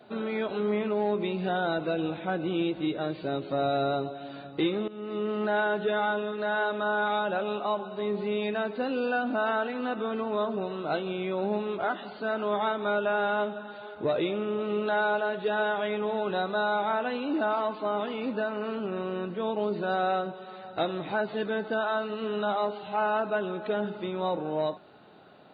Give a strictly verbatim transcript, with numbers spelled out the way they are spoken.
يؤمنوا بهذا الحديث أسفا إنا جعلنا ما على الأرض زينة لها لنبلوهم أيهم أحسن عملا وإنا لجاعلون ما عليها صعيدا جرزا أم حسبت أن أصحاب الكهف والرقيم